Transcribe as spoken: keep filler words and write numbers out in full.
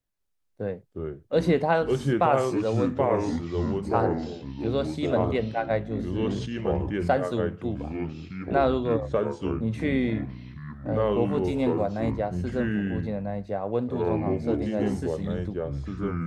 对，对，而且它而且它实的温度会差很多。比如说西门店大概就是三十五度吧，那如果你去呃国父纪念馆那一家，市政府附近的那一家，温度通常设定在四十一度。